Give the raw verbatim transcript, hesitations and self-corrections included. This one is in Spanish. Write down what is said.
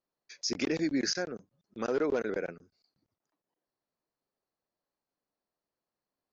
Si quieres vivir sano, madruga en el verano.